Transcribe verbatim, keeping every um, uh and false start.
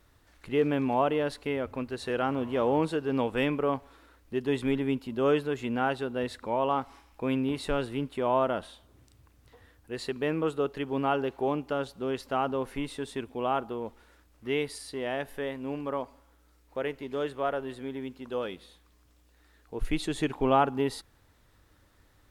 Cria memórias que acontecerá no dia onze de novembro de dois mil e vinte e dois no ginásio da escola, com início às vinte horas. Recebemos do Tribunal de Contas do Estado ofício circular do D C F número quarenta e dois barra dois mil e vinte e dois. Ofício circular D C